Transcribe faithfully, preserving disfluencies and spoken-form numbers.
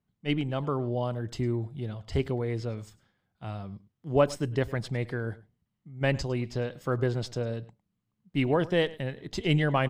maybe number one or two, you know, takeaways of um, what's the difference maker mentally to for a business to be worth it, and to, in your mind,